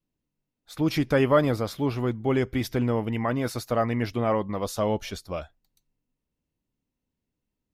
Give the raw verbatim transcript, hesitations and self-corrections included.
Случай Тайваня заслуживает более пристального внимания со стороны международного сообщества.